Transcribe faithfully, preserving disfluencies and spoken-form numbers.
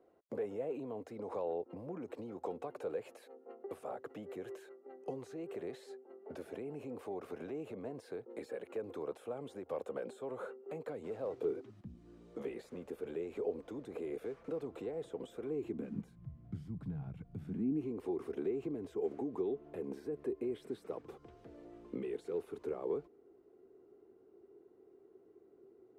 Ben jij iemand die nogal moeilijk nieuwe contacten legt, vaak piekert, onzeker is? De Vereniging voor Verlegen Mensen is erkend door het Vlaams Departement Zorg en kan je helpen. Wees niet te verlegen om toe te geven dat ook jij soms verlegen bent. Zoek naar Vereniging voor Verlegen Mensen op Google en zet de eerste stap. Meer zelfvertrouwen